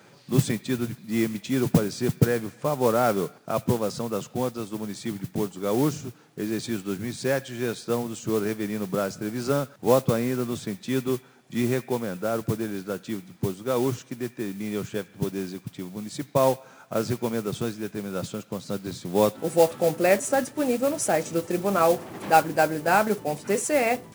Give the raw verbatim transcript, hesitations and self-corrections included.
no sentido de emitir o parecer prévio favorável à aprovação das contas do município de Porto Gaúcho, exercício dois mil e sete, gestão do senhor Reverino Braz Trevisan. Voto ainda no sentido de recomendar ao Poder Legislativo de Porto Gaúcho que determine ao chefe do Poder Executivo Municipal as recomendações e determinações constantes desse voto. O voto completo está disponível no site do Tribunal, w w w ponto t c e